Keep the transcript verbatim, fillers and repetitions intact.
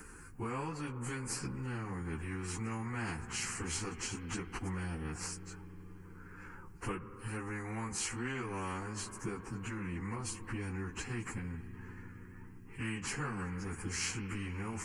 Well did Vincent know that he was no match for such a diplomatist. But having once realized that the duty must be undertaken, he determined that there should be no